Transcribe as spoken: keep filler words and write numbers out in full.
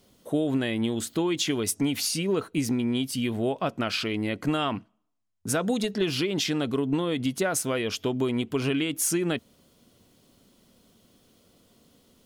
Духовная неустойчивость не в силах изменить его отношение к нам. Забудет ли женщина грудное дитя свое, чтобы не пожалеть сына?